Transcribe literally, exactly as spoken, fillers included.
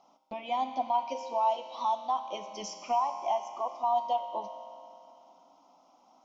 Marianne Tamaki's wife Hannah is described as co-founder of